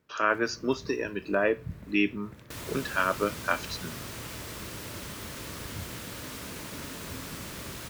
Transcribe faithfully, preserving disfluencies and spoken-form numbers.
Tages musste er mit Leib, Leben und Habe haften.